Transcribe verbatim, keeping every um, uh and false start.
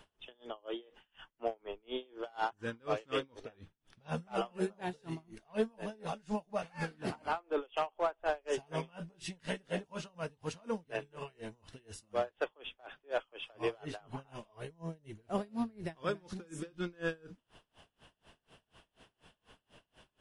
چنین آقای مومنی و زنده باشین آقای مختاری. سلام بر شما آقای مختاری، حال شما خوبه؟ الحمدلله. شما خوب هستید؟ سلامت باشین. خیلی خیلی خوش آمدید. خوشحالم کردین آقای مختاری اسلامی. باعث خوشبختی و خوشحالی بنده. آقای مومنی آقای مومنی آقای مختاری بدون